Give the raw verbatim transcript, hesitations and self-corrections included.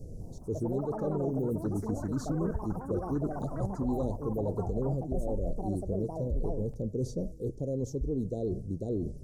Resumiendo, estamos en un momento dificilísimo y cualquier actividad como la que tenemos aquí ahora y con esta, con esta empresa es para nosotros vital, vital.